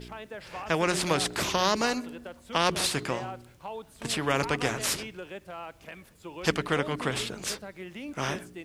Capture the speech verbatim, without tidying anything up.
And what is the most common obstacle that you run up against? Hypocritical Christians, right?